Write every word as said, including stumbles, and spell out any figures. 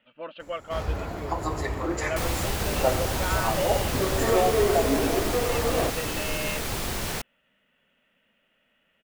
Forse qualcosa di più. Era venuto